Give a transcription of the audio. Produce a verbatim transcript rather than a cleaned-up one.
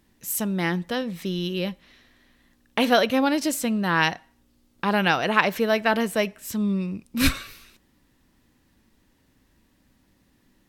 Samantha V. I felt like I wanted to sing that. I don't know. It, I feel like that has like some...